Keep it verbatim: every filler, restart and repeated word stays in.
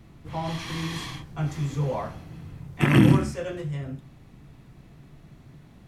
palm trees unto Zoar. And the Lord said unto him,